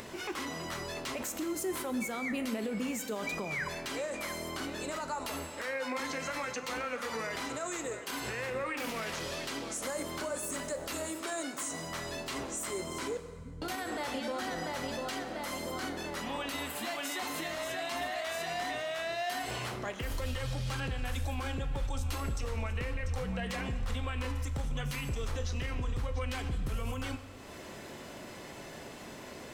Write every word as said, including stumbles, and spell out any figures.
Exclusive from zambian melodies dot com. Hey, ina makamba. Eh, mwache zangu acha kwa lolo kwa mwache. Ina wine. Eh, wewe ina mwache. Snipers Entertainment. Save. Landa bibo, landa bibo, landa bibo. Mulisi, mulisi. Pade konde kupana na nadi kumwene popo studio. Mandele kota yang. Nima neti kufanya video. Stage name ni webo nani. Nolo muni.